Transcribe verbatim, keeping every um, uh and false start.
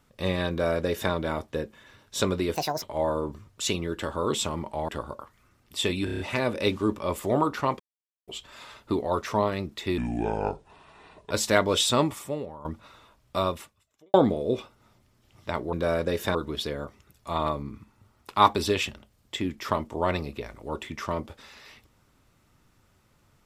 And uh, they found out that some of the officials are senior to her, some are to her. So you have a group of former Trump officials who are trying to uh, establish some form of formal, that word uh, they found was there, um, opposition to Trump running again, or to Trump